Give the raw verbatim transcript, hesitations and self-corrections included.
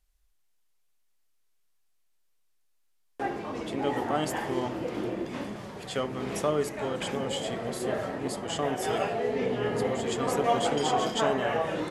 Dzień dobry Państwu. Chciałbym całej społeczności osób niesłyszących złożyć najserdeczniejsze życzenia